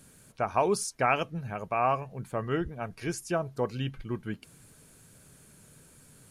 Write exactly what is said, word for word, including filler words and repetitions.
Der Haus-, Garten-, Herbar- und Vermögen an Christian Gottlieb Ludwig.